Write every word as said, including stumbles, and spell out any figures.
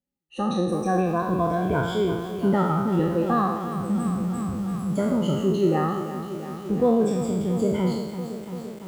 双城总教练瓦克保丹表示，听到防护员回报，将动手术治疗。不过目前前程见探